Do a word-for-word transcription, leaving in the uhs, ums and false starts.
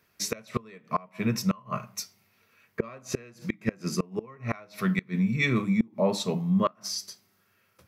that's really an option. It's not. God says, because as the Lord has forgiven you, you also must